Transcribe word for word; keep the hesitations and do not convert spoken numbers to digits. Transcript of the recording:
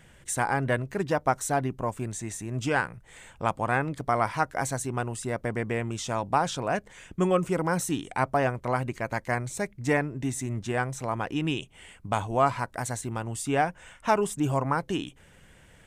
dan kerja paksa di Provinsi Xinjiang. Laporan Kepala Hak Asasi Manusia P B B Michelle Bachelet mengonfirmasi apa yang telah dikatakan Sekjen di Xinjiang selama ini, bahwa hak asasi manusia harus dihormati.